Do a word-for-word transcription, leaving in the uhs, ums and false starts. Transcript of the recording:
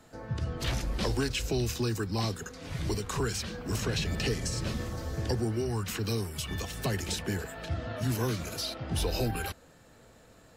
A rich, full-flavored lager with a crisp, refreshing taste. A reward for those with a fighting spirit. You've earned this, so hold it up.